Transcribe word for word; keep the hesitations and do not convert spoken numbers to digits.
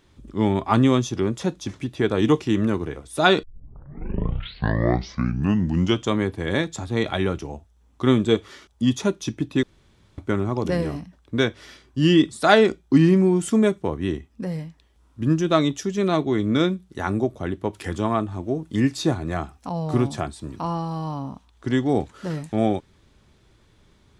어, 안희원 실은 챗 지피티에다 이렇게 입력을 해요. 사이 발생할 수 있는 문제점에 대해 자세히 알려줘. 그럼 이제 이 챗 지피티가 답변을 하거든요. 네. 근데 이 쌀 의무 수매법이 네. 민주당이 추진하고 있는 양곡관리법 개정안하고 일치하냐? 어. 그렇지 않습니다. 아. 그리고 네. 어,